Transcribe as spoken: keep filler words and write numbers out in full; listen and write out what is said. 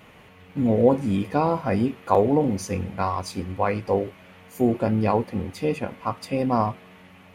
我依家喺九龍城衙前圍道，附近有停車場泊車嗎